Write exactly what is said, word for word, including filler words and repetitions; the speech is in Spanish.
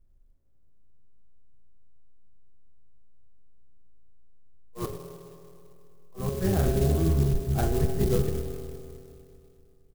¿Conoces algún, algún escritor que